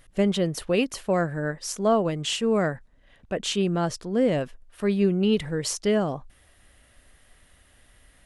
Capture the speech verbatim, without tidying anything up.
Vengeance waits for her, slow and sure, but she must live, for you need her still.